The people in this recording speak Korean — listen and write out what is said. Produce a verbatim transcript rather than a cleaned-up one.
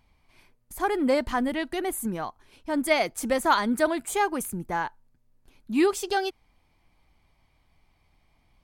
서른네 바늘을 꿰맸으며 현재 집에서 안정을 취하고 있습니다. 뉴욕시경이